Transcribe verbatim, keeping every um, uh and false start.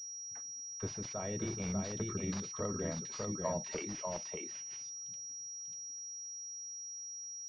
The Society, the society aims to produce aims a program to suit all tastes. All tastes.